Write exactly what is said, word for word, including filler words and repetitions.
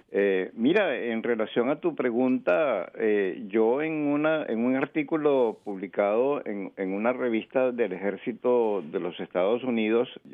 Eh, mira, en relación a tu pregunta, eh, yo en una en un artículo publicado en, en una revista del Ejército de los Estados Unidos,